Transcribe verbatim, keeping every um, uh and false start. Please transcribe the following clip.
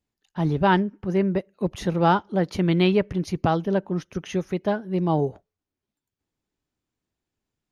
A llevant podem observar la xemeneia principal de la construcció feta de maó.